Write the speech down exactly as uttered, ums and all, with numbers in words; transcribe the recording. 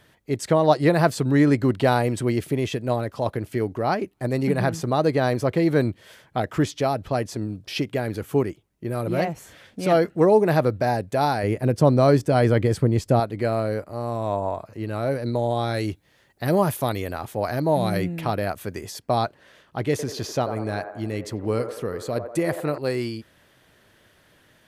it's kind of like you're going to have some really good games where you finish at nine o'clock and feel great. And then you're mm-hmm. going to have some other games, like even uh, Chris Judd played some shit games of footy. You know what I mean? Yes. So yeah. we're all going to have a bad day. And it's on those days, I guess, when you start to go, oh, you know, am I, am I funny enough or am I mm. cut out for this? But I guess it's just something that you need to work through. So I definitely...